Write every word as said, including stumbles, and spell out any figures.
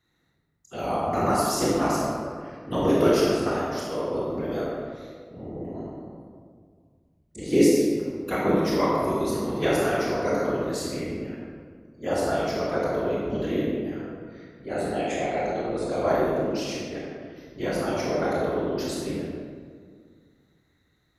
а, на нас всех разом. Но мы точно знаем, что, вот, например, есть какой-то чувак выпустил. Вот я знаю чувака, который красивее меня. Я знаю чувака, который мудрее меня. Я знаю чувака, который разговаривает лучше, чем я. Я знаю чувака, который лучше стримит.